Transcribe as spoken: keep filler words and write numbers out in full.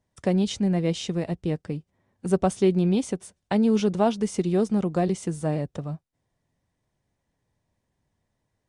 с конечной навязчивой опекой. За последний месяц они уже дважды серьезно ругались из-за этого.